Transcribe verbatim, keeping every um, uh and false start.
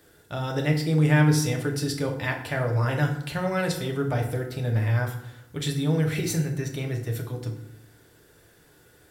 Uh, the next game we have is San Francisco at Carolina. Carolina's favored by thirteen and a half, which is the only reason that this game is difficult to